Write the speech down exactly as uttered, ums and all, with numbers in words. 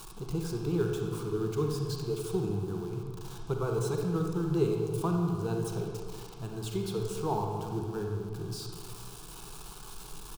It takes a day or two for the rejoicings to get fully underway, but by the second or third day, the fun is at its height, and the streets are thronged with merry makers.